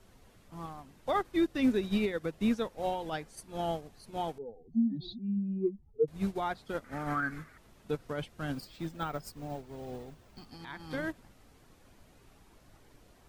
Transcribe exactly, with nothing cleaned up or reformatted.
um, or a few things a year, but these are all like small, small roles. Mm-hmm. She, if you watched her on The Fresh Prince, she's not a small role Mm-mm. actor.